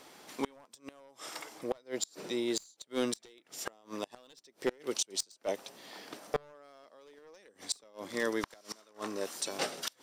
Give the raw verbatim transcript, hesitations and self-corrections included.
We want to know whether these taboons date from the Hellenistic period, which we suspect, or uh, earlier or later. So here we've got another one that uh,